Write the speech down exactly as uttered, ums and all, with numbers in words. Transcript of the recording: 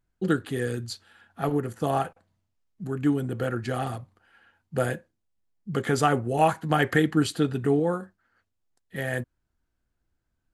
older kids, I would have thought we're doing the better job. But because I walked my papers to the door and